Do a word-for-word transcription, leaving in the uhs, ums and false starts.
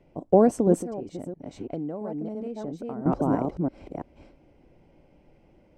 or a solicitation, and no recommendations are applied.